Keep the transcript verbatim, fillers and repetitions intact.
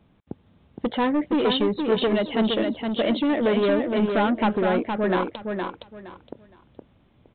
Photography issues were given attention, but internet radio and Crown copyright were not.